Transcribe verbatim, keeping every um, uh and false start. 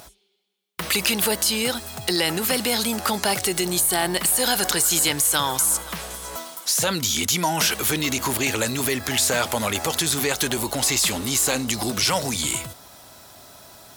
Plus qu'une voiture, la nouvelle berline compacte de Nissan sera votre sixième sens. Samedi et dimanche, venez découvrir la nouvelle Pulsar pendant les portes ouvertes de vos concessions Nissan du groupe Jean Rouillet.